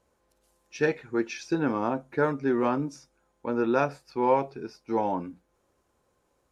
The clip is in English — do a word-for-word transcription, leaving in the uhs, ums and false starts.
Check which cinema currently runs when the last sword is drawn.